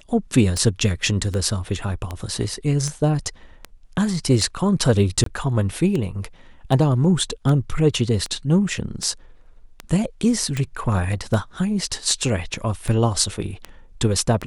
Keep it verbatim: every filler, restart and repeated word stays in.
obvious objection to the selfish hypothesis is that, as it is contrary to common feeling and our most unprejudiced notions, there is required the highest stretch of philosophy to establish